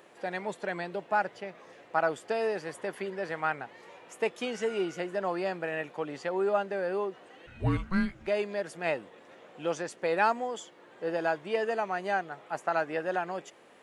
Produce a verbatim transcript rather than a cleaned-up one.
Tenemos tremendo parche para ustedes este fin de semana. Este quince y dieciséis de noviembre en el Coliseo Iván de Bedú, vuelve Gamers Med. Los esperamos desde las diez de la mañana hasta las diez de la noche.